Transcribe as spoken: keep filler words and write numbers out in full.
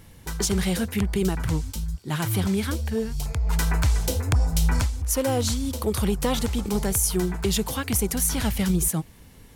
J'aimerais repulper ma peau, la raffermir un peu. Cela agit contre les taches de pigmentation et je crois que c'est aussi raffermissant.